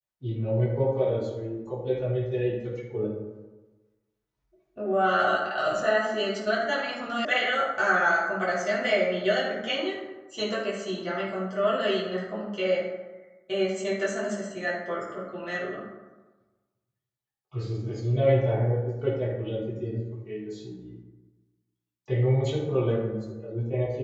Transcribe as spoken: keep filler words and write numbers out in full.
y no me comparo, soy completamente adicto al chocolate. Guau, o sea, sí, el chocolate también es uno, pero a comparación de mi yo de pequeña, siento que sí, ya me controlo y no es como que eh, siento esa necesidad por, por comerlo. Pues es, es una ventaja espectacular que tienes porque yo sí tengo muchos problemas, no sé, tal vez tenga que